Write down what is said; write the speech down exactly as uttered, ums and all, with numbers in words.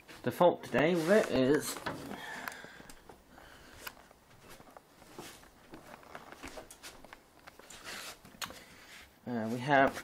The fault today with it is uh, we have